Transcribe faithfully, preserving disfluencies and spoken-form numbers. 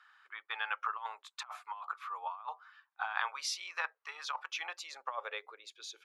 We've been in a prolonged tough market for a while, uh, and we see that there's opportunities in private equity specifically